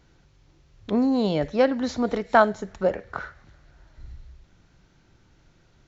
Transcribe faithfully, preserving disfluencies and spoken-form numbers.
нет я люблю смотреть танцы тверк